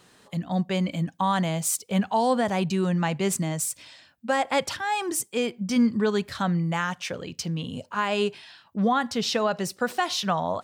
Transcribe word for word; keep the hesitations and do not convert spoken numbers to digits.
and open and honest in all that I do in my business. But at times it didn't really come naturally to me. I want to show up as professional